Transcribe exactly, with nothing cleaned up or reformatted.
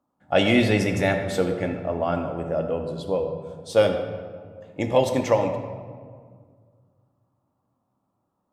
I use these examples so we can align that with our dogs as well. So impulse control